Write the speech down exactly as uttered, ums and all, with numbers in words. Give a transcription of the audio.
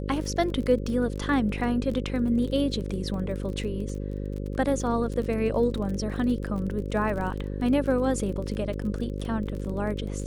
I have spent a good deal of time trying to determine the age of these wonderful trees, but as all of the very old ones are honeycombed with dry rot, I never was able to get a complete count of the largest.